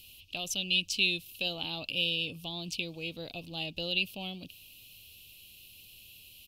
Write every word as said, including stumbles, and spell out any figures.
You also need to fill out a volunteer waiver of liability form, which